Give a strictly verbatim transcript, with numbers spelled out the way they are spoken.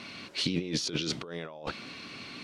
he needs to just bring it all